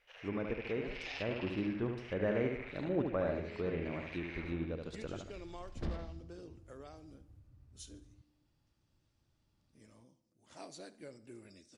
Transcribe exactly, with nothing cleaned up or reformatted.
lumetekkeid, käigusildu, vedeleid ja muud vajalikku erinevat tüüpi kivikatustele. How's that going to do anything?